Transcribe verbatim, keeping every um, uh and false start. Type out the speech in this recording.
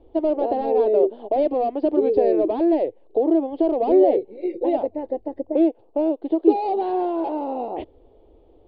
Estamos a matar al gato. Oye, pues vamos a aprovechar de robarle. Corre, vamos a robarle. Oye, que está, que está, que está. Eh, ah, ¿qué está aquí? ¡Toma!